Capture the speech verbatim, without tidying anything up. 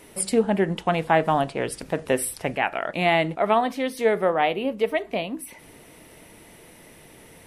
It's two hundred twenty-five volunteers to put this together. And our volunteers do a variety of different things.